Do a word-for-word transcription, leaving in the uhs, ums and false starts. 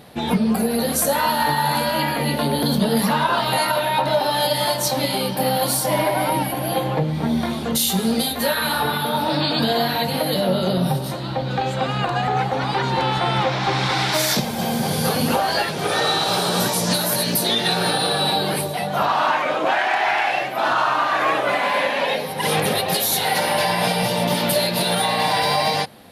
I'm criticized, but however, but let's make a stay. Shoot me down, but I get up. I'm bulletproof, nothing to lose. Far away, far away. Ricochet, take a